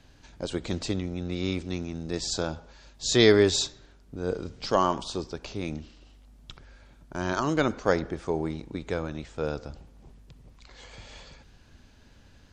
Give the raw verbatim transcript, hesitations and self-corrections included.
as we're continuing in the evening in this uh, series, the, the Triumphs of the King. Uh, I'm going to pray before we, we go any further.